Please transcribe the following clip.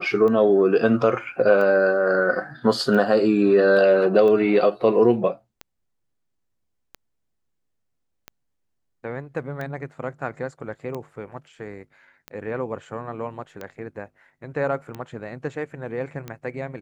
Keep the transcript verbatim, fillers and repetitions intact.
برشلونة والإنتر آه، نص النهائي آه، دوري أبطال أوروبا. طب انت بما انك اتفرجت على الكلاسيكو الاخير وفي ماتش الريال وبرشلونة اللي هو الماتش الاخير ده، انت ايه رايك في الماتش ده؟ انت شايف ان الريال كان محتاج يعمل